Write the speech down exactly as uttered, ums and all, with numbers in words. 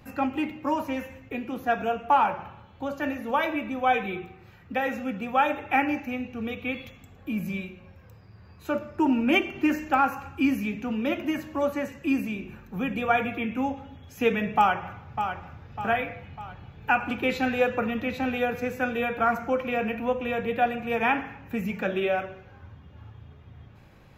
This complete process into several parts. Question is why we divide it. Guys, we divide anything to make it easy. So to make this task easy, to make this process easy, we divide it into seven part, part, part right? Part. Application layer, presentation layer, session layer, transport layer, network layer, data link layer and physical layer.